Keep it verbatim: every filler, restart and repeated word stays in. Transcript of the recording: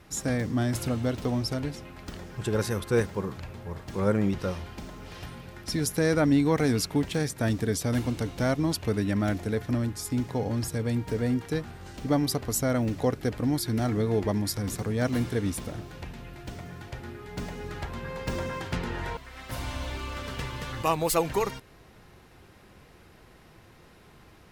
Maestro Alberto González. Muchas gracias a ustedes por, por, por haberme invitado. Si usted, amigo Radio Escucha, está interesado en contactarnos, puede llamar al teléfono veinticinco once veinte veinte y vamos a pasar a un corte promocional, luego vamos a desarrollar la entrevista. Vamos a un corte.